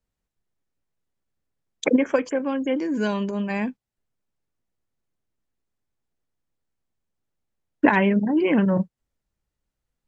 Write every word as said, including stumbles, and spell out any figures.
Ele foi te evangelizando, né? Ah, eu imagino.